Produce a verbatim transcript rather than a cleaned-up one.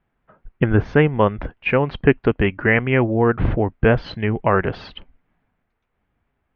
In the same month, Jones picked up a Grammy Award for Best New Artist.